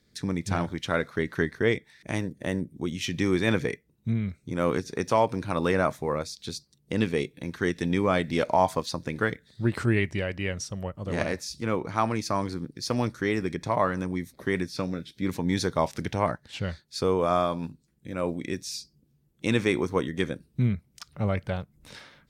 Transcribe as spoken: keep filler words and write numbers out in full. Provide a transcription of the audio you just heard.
too many times yeah. we try to create, create, create. And and what you should do is innovate. Mm. You know, it's it's all been kind of laid out for us. Just innovate and create the new idea off of something great. Recreate the idea in some way, other yeah, way. Yeah, it's, you know, how many songs have, someone created the guitar and then we've created so much beautiful music off the guitar. Sure. So, um, you know, it's innovate with what you're given. Mm, I like that.